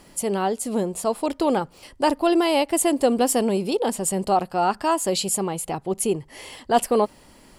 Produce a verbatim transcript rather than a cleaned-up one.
se înalți vânt sau furtună. Dar culmea e că se întâmplă să nu-i vină să se întoarcă acasă și să mai stea puțin. L-ați cunoscut